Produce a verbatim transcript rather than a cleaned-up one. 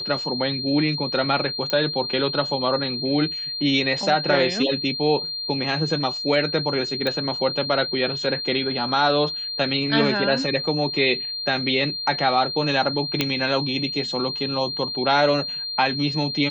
transformó en ghoul y encontrar más respuestas del por qué lo transformaron en ghoul. Y en esa Ok. travesía el tipo comienza a ser más fuerte porque él se quiere hacer más fuerte para cuidar a sus seres queridos y amados. También lo que quiere Ajá. hacer es como que también acabar con el árbol criminal Augiri, que son los quienes lo torturaron. Al mismo tiempo